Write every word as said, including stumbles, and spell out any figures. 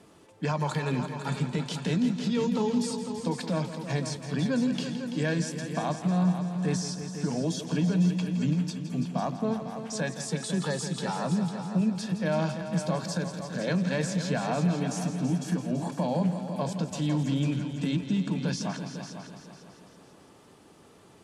Wir haben auch einen Architekten hier unter uns, Doktor Heinz Priebernick. Er ist Partner des Büros Priebernick, Wind und Partner seit sechsunddreißig Jahren und er ist auch seit dreiunddreißig Jahren am Institut für Hochbau auf der T U Wien tätig und als Sachverständiger.